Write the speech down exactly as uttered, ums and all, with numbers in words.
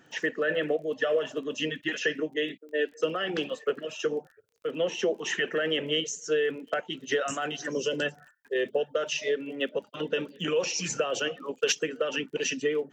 oświetlenie mogło działać do godziny pierwszej, drugiej co najmniej. No z pewnością, z pewnością oświetlenie miejsc takich, gdzie analizie możemy poddać pod kątem ilości zdarzeń lub też tych zdarzeń, które się dzieją